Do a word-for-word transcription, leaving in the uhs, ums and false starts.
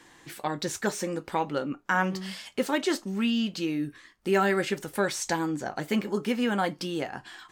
are discussing the problem. And mm. if I just read you the Irish of the first stanza, I think it will give you an idea